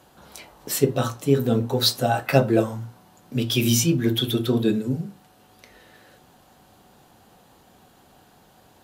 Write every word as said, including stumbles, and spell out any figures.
c'est partir d'un constat accablant, mais qui est visible tout autour de nous.